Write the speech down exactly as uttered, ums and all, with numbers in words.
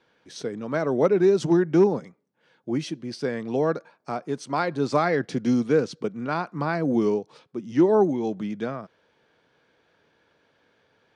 You say, no matter what it is we're doing, we should be saying, Lord, uh, it's my desire to do this, but not my will, but your will be done.